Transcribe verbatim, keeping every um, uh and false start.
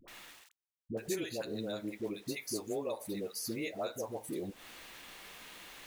Natürlich hat Energiepolitik sowohl auf die Industrie als auch auf die Umwelt